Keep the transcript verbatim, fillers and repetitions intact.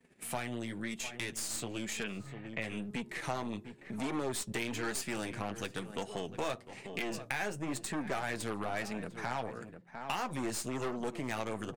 finally reach its solution and become the most dangerous feeling conflict of the whole book is as these two guys are rising to power, obviously they're looking out over the